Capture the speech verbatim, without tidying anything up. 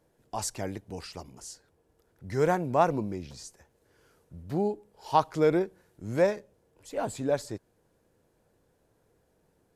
askerlik borçlanması. Gören var mı mecliste? Bu hakları ve siyasiler seçiyor.